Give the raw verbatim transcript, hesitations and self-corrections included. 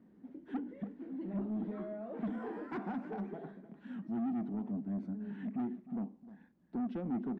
Voyez les trois complexes, hein? Mais bon, ton chum est coquin.